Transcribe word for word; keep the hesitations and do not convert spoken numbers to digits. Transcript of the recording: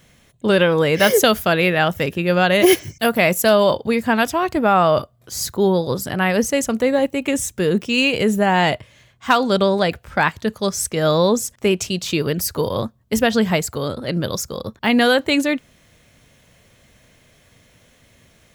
Literally. That's so funny now thinking about it. Okay, so we kind of talked about schools, and I would say something that I think is spooky is that how little like practical skills they teach you in school, especially high school and middle school. I know that things are